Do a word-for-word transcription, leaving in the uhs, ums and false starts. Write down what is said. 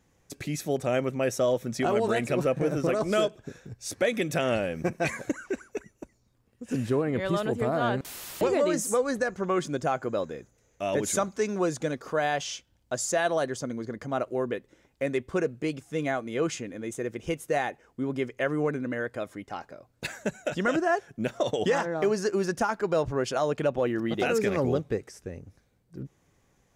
peaceful time with myself and see what oh, my well, brain comes up with. It's like, nope, spanking time. That's enjoying You're a peaceful time. What, what, was, what was that promotion that Taco Bell did? Uh, that something one? was going to crash, a satellite or something was going to come out of orbit, and they put a big thing out in the ocean, and they said if it hits that, we will give everyone in America a free taco. Do you remember that? No. Yeah, it was it was a Taco Bell promotion. I'll look it up while you're reading. That was an cool. Olympics thing.